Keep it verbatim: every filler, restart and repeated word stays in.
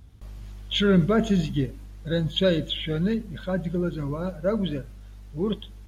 Дшрымбацызгьы, рынцәа иҭшәаны ихаҵгылаз ауаа ракәзар, урҭ